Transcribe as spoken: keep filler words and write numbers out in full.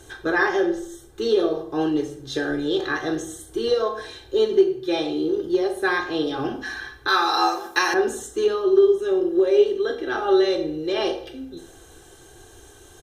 But I am still on this journey. I am still in the game. Yes, I am. Uh, I'm still losing weight. Look at all that neck.